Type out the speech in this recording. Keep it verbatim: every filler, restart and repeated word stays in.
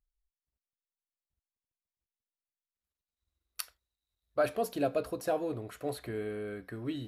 Bah, je pense qu'il a pas trop de cerveau, donc je pense que, que oui,